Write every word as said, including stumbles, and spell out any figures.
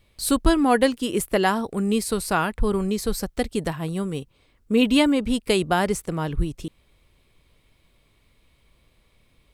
Super model کی اصطلاح انیس سو ساٹھ اور انیس سو ستر کی دہائیوں میں میڈیا میں بھی کئی بار استعمال ہوئی تھی۔